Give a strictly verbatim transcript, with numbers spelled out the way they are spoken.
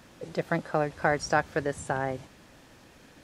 different colored cardstock for this side.